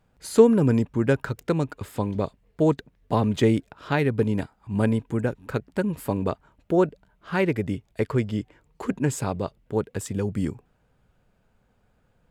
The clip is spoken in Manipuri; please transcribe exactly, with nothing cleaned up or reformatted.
ꯁꯣꯝꯅ ꯃꯅꯤꯄꯨꯔꯗ ꯈꯛꯇꯃꯛ ꯐꯪꯕ ꯄꯣꯠ ꯄꯥꯝꯖꯩ ꯍꯥꯏꯔꯕꯅꯤꯅ ꯃꯅꯤꯄꯨꯔꯗ ꯈꯛꯇꯪ ꯐꯪꯕ ꯄꯣꯠ ꯍꯥꯏꯔꯒꯗꯤ ꯑꯩꯈꯣꯏꯒꯤ ꯈꯨꯠꯅ ꯁꯥꯕ ꯄꯣꯠ ꯑꯁꯤ ꯂꯧꯕꯤꯌꯨ꯫